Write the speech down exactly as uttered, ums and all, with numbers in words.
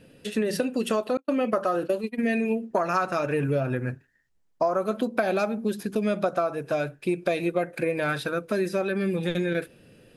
Destination पूछा होता तो मैं बता देता, क्योंकि मैंने वो पढ़ा था रेलवे वाले में। और अगर तू पहला भी पूछती तो मैं बता देता कि पहली बार ट्रेन यहाँ चला, पर इस वाले में मुझे नहीं लगता